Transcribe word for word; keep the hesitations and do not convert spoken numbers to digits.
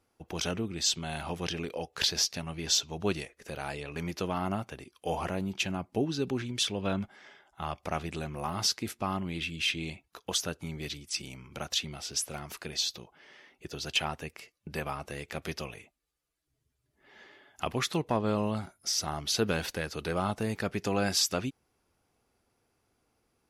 O pořadu, kdy jsme hovořili o křesťanově svobodě, která je limitována, tedy ohraničena pouze Božím slovem a pravidlem lásky v Pánu Ježíši k ostatním věřícím, bratřím a sestrám v Kristu. Je to začátek deváté kapitoly. Apoštol Pavel sám sebe v této deváté kapitole staví